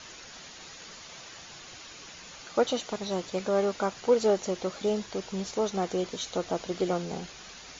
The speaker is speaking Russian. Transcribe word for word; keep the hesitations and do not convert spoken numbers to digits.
Хочешь поржать? Я говорю, как пользоваться эту хрень, тут несложно ответить что-то определенное.